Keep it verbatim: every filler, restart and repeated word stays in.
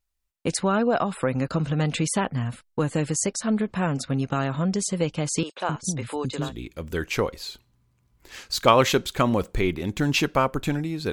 It's why we're offering a complimentary sat-nav worth over six hundred pounds when you buy a Honda Civic S E Plus before July of their choice. Scholarships come with paid internship opportunities at